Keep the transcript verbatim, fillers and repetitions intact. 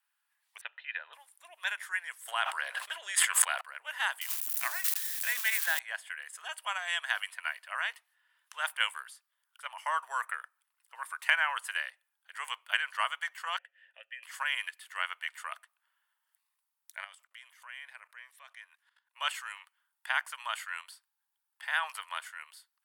With a pita, little little Mediterranean flatbread, Middle Eastern flatbread, what have you, all right? And I made that yesterday, so that's what I am having tonight, all right? Leftovers, because I'm a hard worker. I worked for ten hours today. I drove a, I didn't drive a big truck. I was being trained to drive a big truck. And I was being trained how to bring fucking mushroom, packs of mushrooms, pounds of mushrooms,